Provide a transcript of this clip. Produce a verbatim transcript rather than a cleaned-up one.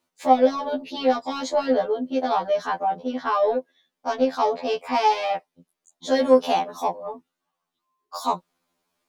ฟอลโลว์ รุ่นพี่ แล้วก็ช่วยเหลือรุ่นพี่ตลอดเลยค่ะ ตอนที่เขา ตอนที่เขาเทกแคร์ ช่วยดูแขนของ ของ